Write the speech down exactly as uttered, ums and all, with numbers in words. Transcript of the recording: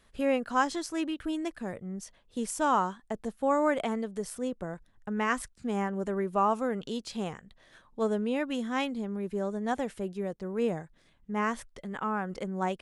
Peering cautiously between the curtains, he saw, at the forward end of the sleeper, a masked man with a revolver in each hand, while the mirror behind him revealed another figure at the rear, masked and armed in like